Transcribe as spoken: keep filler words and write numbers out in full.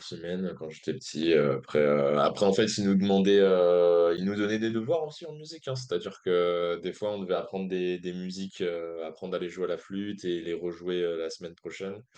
semaine quand j'étais petit. Euh, Après, euh, après, en fait, ils nous demandaient, euh, ils nous donnaient des devoirs aussi en musique, hein. C'est-à-dire que des fois, on devait apprendre des, des musiques, euh, apprendre à les jouer à la flûte et les rejouer euh, la semaine prochaine.